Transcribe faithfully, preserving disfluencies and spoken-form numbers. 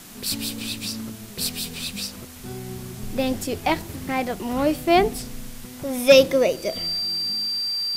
Pss, pss, pss, pss, pss, pss, pss, pss. Denkt u echt dat hij dat mooi vindt? Zeker weten.